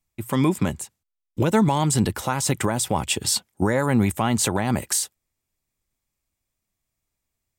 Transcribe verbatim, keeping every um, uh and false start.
from movement. Whether mom's into classic dress watches, rare and refined ceramics,